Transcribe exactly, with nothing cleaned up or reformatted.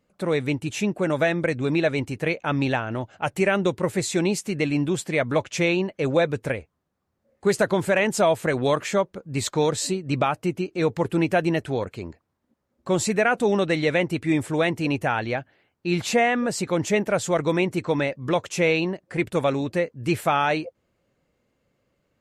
e venticinque novembre duemilaventitré a Milano, attirando professionisti dell'industria blockchain e web tre. Questa conferenza offre workshop, discorsi, dibattiti e opportunità di networking. Considerato uno degli eventi più influenti in Italia, il C E M si concentra su argomenti come blockchain, criptovalute, DeFi